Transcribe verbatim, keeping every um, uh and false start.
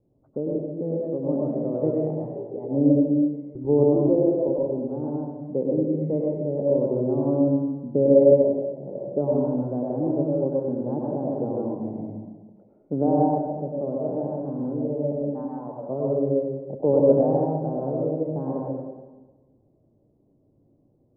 Stay tuned for more stories. یعنی ورود حکومت به این شکل اوریان به دامن زدن به خشونت در جامعه و استفاده از همه نهادهای قدرت برای سر